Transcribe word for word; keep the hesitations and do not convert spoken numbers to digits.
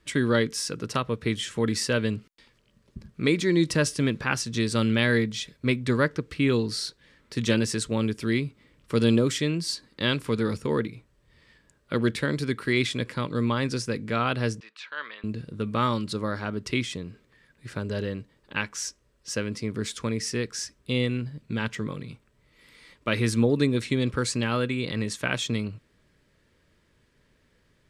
Tree writes at the top of page forty-seven, major New Testament passages on marriage make direct appeals to Genesis one to three for their notions and for their authority. A return to the creation account reminds us that God has determined the bounds of our habitation. We find that in Acts seventeen, verse twenty-six, in matrimony. By his molding of human personality and his fashioning